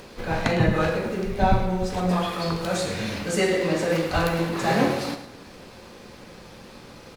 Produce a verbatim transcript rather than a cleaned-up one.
Kā energoefektivitāte būs labāka un kas tas ietekmēs arī, arī cenu.